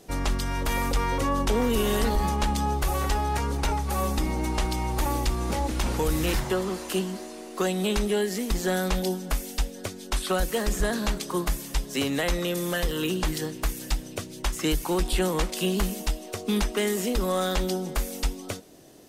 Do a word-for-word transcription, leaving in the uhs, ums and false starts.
Oh yeah. Unitoki kwenye njozi zangu, swaga zako zinanimaliza. Sikuchoki mpenzi wangu,